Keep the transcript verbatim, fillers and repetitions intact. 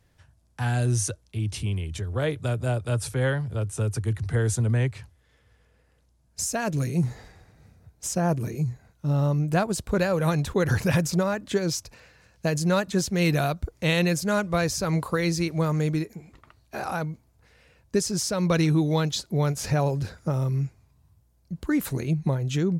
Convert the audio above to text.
as a teenager, right? That that that's fair. That's that's a good comparison to make. Sadly, sadly, um, that was put out on Twitter. That's not just that's not just made up, and it's not by some crazy. Well, maybe uh, this is somebody who once once held, um, briefly, mind you,